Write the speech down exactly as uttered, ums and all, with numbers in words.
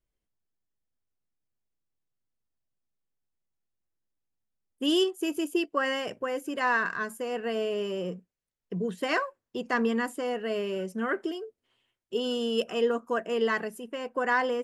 Sí, sí, sí, sí, puede, puedes ir a, a hacer eh, buceo y también hacer eh, snorkeling. Y en los, co- el arrecife de corales